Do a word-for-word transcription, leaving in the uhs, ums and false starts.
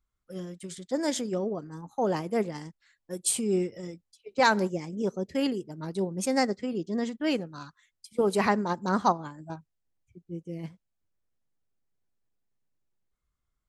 呃，就是真的是由我们后来的人呃去呃去这样的演绎和推理的嘛？就我们现在的推理真的是对的吗？其实我觉得还蛮蛮好玩的。对对对。